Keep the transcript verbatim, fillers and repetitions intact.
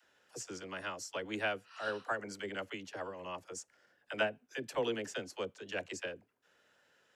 offices in my house. Like we have, our apartment is big enough, we each have our own office. And that, it totally makes sense what Jackie said.